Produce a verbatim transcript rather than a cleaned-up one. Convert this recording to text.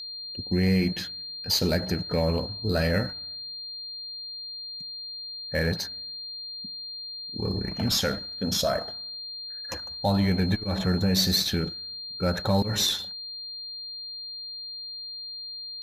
to create a selective color layer. Edit. We'll insert inside. All you're gonna do after this is to go to colors,